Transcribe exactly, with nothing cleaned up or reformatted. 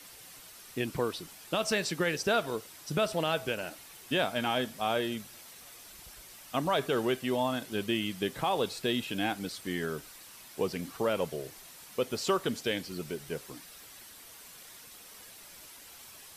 in person. Not saying it's the greatest ever. It's the best one I've been at. Yeah, and I, I, I'm right there with you on it. The, the, the College Station atmosphere was incredible, but the circumstance is a bit different.